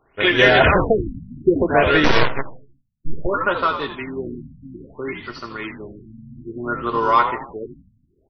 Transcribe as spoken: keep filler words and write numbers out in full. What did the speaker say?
Yeah. Of course I thought they'd be in place for some reason. Even that little rocket ship.